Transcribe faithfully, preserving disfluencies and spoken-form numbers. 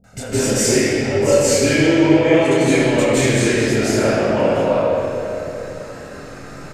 Let's see. Let's do what we always do on Tuesdays this time.